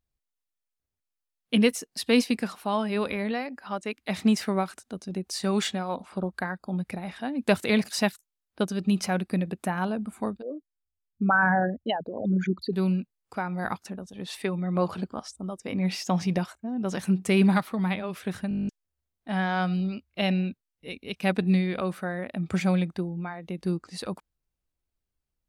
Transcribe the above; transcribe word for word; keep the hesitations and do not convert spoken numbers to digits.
In dit specifieke geval, heel eerlijk, had ik echt niet verwacht dat we dit zo snel voor elkaar konden krijgen. Ik dacht eerlijk gezegd dat we het niet zouden kunnen betalen, bijvoorbeeld. Maar ja, door onderzoek te doen kwamen we erachter dat er dus veel meer mogelijk was dan dat we in eerste instantie dachten. Dat is echt een thema voor mij overigens. Um, en ik, ik heb het nu over een persoonlijk doel, maar dit doe ik dus ook